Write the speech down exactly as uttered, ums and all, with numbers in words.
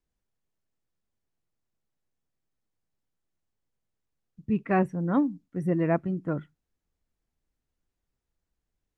Picasso, ¿no? Pues él era pintor.